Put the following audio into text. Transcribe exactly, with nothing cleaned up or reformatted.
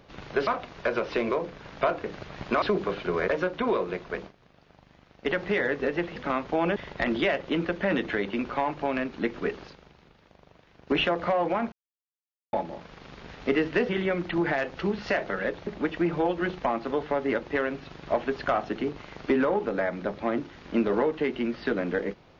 This not as a single, but not superfluid, as a dual liquid. It appears as if component and yet interpenetrating component liquids. We shall call one normal. It is this helium two had two separate, which we hold responsible for the appearance of viscosity below the lambda point in the rotating cylinder.